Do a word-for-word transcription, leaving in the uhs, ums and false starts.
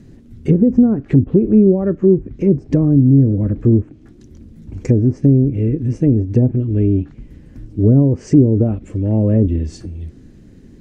If it's not completely waterproof, it's darn near waterproof, because this thing is, this thing is definitely well sealed up from all edges.